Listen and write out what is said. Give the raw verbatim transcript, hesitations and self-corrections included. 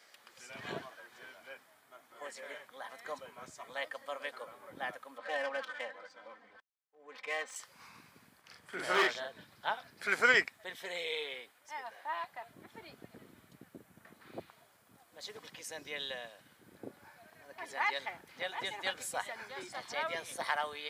الله يحفظكم، الله يكبر بكم، الله يعطيكم بخير اولاد بخير. والكاس في الفريق ها في الفريق في الفريق هاكا في الفريق، ماشي دوك الكيسان ديال الكيسان ديال ديال ديال ديال بصح ديال الصحراويه.